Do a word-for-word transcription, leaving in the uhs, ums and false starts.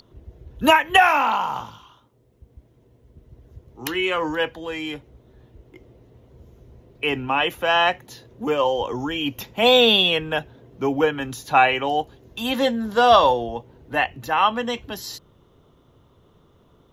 Not nah! Rhea Ripley, in my fact, will retain the women's title, even though that Dominic Mysterio